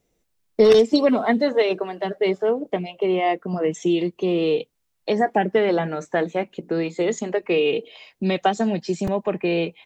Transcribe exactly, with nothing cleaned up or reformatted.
Eh, sí, bueno, antes de comentarte eso, también quería como decir que esa parte de la nostalgia que tú dices, siento que me pasa muchísimo porque